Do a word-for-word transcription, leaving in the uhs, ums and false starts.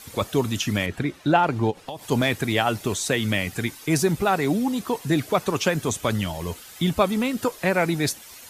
quattordici metri, largo otto metri, alto sei metri, esemplare unico del quattrocento spagnolo. Il pavimento era rivestito